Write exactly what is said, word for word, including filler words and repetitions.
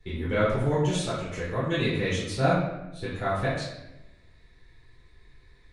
"You never performed just such a trick on many occasions, sir," said Carfax.